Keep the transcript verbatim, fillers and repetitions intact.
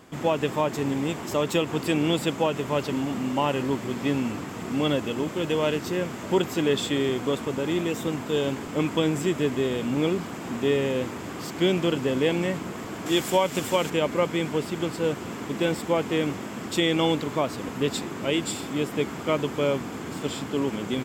Nu poate face nimic, sau cel puțin nu se poate face mare lucru din mână de lucru, deoarece curțile și gospodăriile sunt împânzite de mâl, de scânduri, de lemne. E foarte, foarte aproape imposibil să putem scoate ce e înăuntru caselor. Deci aici este ca după sfârșitul lumii.